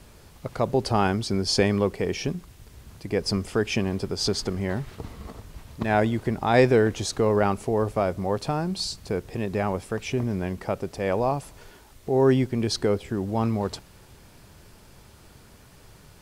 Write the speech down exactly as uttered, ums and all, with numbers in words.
a couple times in the same location to get some friction into the system here. Now you can either just go around four or five more times to pin it down with friction and then cut the tail off, or you can just go through one more time.